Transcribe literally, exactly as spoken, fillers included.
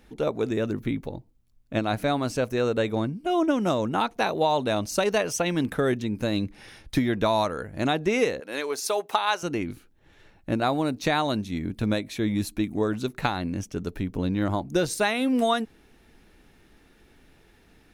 up with the other people. And I found myself the other day going, no, no, no, knock that wall down. Say that same encouraging thing to your daughter. And I did. And it was so positive. And I want to challenge you to make sure you speak words of kindness to the people in your home. The same one.